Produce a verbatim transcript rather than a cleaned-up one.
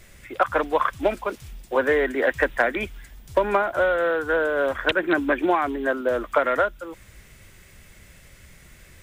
في أقرب وقت ممكن، وهذا اللي أكدت عليه. ثم خرجنا بمجموعة من القرارات